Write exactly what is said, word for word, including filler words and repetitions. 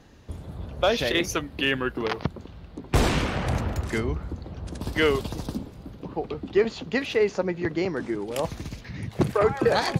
Let's chase some gamer glue. Goo? Goo. Give give Shay some of your gamer goo, Will. Pro tip.